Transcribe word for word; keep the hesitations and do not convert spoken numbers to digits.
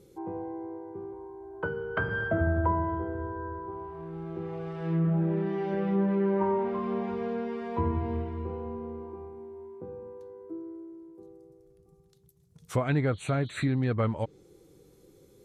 Vor einiger Zeit fiel mir beim